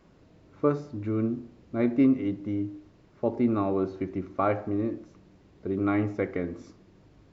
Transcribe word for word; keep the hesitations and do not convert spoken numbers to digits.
first June nineteen eighty fourteen hours fifty five minutes thirty nine seconds